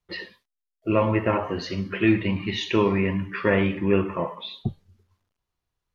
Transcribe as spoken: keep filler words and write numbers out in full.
along with others including historian Craig Wilcox.